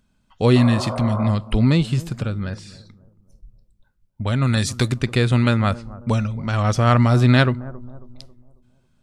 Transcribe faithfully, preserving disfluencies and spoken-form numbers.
Oye, necesito más. No, tú me dijiste tres meses. Bueno, necesito que te quedes un mes más. Bueno, me vas a dar más dinero.